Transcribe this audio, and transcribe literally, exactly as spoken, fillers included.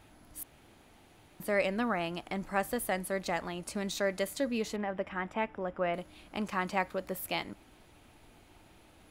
sensor in the ring and press the sensor gently to ensure distribution of the contact liquid and contact with the skin.